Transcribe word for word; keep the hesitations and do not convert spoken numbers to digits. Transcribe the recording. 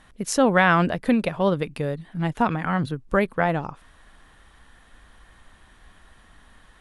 It's so round I couldn't get hold of it good, and I thought my arms would break right off.